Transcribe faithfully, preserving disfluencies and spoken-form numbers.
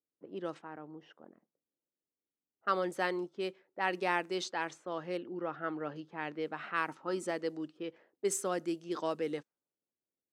ای را فراموش کند. همان زنی که در گردش در ساحل او را همراهی کرده و حرفهایی زده بود که به سادگی قابل